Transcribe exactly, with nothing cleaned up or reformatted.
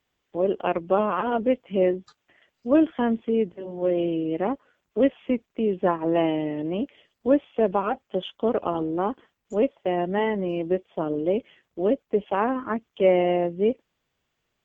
والأربعة بتهز، والخمسة دويرة، والستة زعلانة، والسبعة بتشكر الله، والثمانية بتصلي، والتسعة عكازة.